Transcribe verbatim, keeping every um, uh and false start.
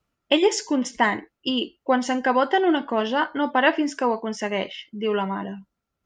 Ell és constant i, quan s'encabota en una cosa, no para fins que ho aconsegueix, diu la mare.